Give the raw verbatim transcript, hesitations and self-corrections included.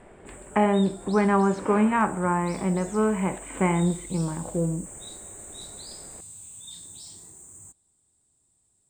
And when I was growing up, right, I never had fans in my home.